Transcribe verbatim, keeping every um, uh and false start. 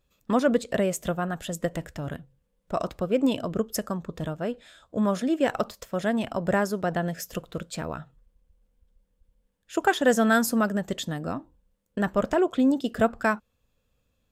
Może być rejestrowana przez detektory. Po odpowiedniej obróbce komputerowej umożliwia odtworzenie obrazu badanych struktur ciała. Szukasz rezonansu magnetycznego? Na portalu kliniki kropka